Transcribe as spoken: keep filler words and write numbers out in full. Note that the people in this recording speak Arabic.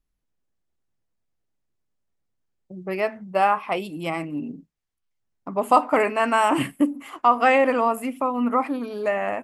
بجد ده حقيقي يعني. بفكر ان انا اغير الوظيفة ونروح